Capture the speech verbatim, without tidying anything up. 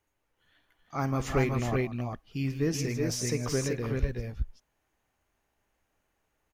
I'm afraid, I'm afraid not. not. He's visiting a sick relative. relative.